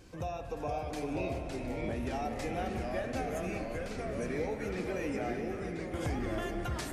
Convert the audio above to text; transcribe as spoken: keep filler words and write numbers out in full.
ਦਾ ਤਬਾਹ ਨਹੀਂ ਮੈਂ ਯਾਰ ਜਿਨ੍ਹਾਂ ਨੂੰ ਕਹਿੰਦਾ ਸੀ ਮੇਰੇ ਉਹ ਵੀ ਨਿਕਲੇ ਯਾਰ